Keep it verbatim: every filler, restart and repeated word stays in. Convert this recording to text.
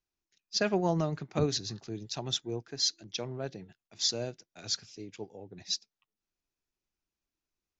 Several well-known composers, including Thomas Weelkes and John Redding, have served as cathedral organist.